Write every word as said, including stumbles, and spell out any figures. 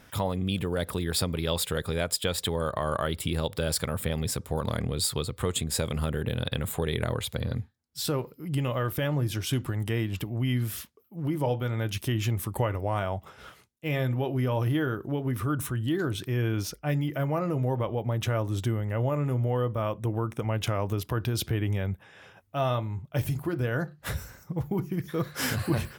calling me directly or somebody else directly. That's just to our, our I T help desk, and our family support line was was approaching seven hundred in a, in a forty-eight hour span. So, you know, our families are super engaged. We've we've all been in education for quite a while. And what we all hear, what we've heard for years is, I need, I want to know more about what my child is doing. I want to know more about the work that my child is participating in. Um, I think we're there. we, we,